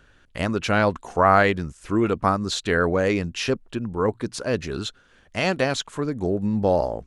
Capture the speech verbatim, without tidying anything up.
and the child cried and threw it upon the stairway and chipped and broke its edges, and asked for the golden ball.